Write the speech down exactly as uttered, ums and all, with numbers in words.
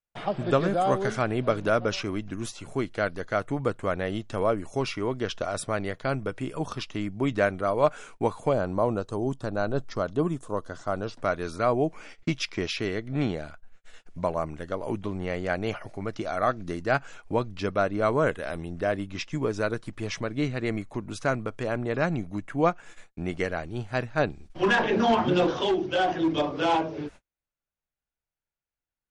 دەڵێن فڕۆکەخانەی بەغدا بە شێوەی دروستی خۆی کار دەکات و بە توانایی تەواوی خۆشیەوە گەشتە ئاسمانیەکان بەپێی ئەو خشتەی بۆی دانراوە وەک خۆیان ماونەتەوە و تەنانەت چواردەوری فڕۆکەخانەش پارێزراوە و هیچ کێشەیەک نییە. بەڵام لەگەڵ ئەو دڵنیایانەی حکوومەتی عێراق دەیدا وەک جەباریاوەر ئەمینداری گشتی وەزارەتی پێشمەرگەی هەرێمی کوردستان بە پەیامنێرانی گوتووە نیگەرانی هەر هەن.